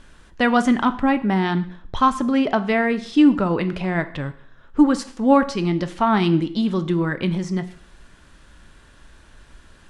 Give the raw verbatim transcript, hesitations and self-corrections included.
There was an upright man, possibly a very Hugo in character, who was thwarting and defying the evildoer in his nef-